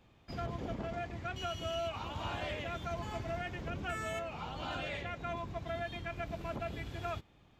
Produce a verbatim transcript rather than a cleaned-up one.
ప్రైవేటీకరణకు మద్దతు ఇచ్చిన